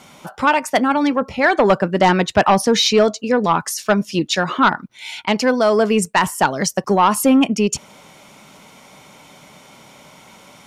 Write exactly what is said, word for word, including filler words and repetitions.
Products that not only repair the look of the damage, but also shield your locks from future harm. Enter LolaVie's bestsellers, the Glossing Detail